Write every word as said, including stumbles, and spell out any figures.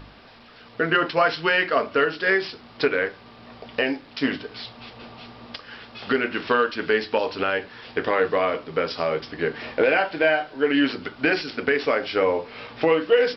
We're going to do it twice a week on Thursdays, today, and Tuesdays. I'm going to defer to baseball tonight. They probably brought the best highlights of the game. And then after that, we're going to use, the, this is the baseline show for the greatest